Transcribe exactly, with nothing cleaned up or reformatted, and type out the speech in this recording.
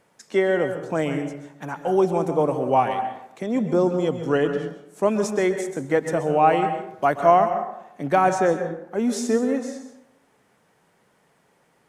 Scared of planes, and I always wanted to go to Hawaii. Can you build me a bridge from the States to get to Hawaii by car? And God said, are you serious?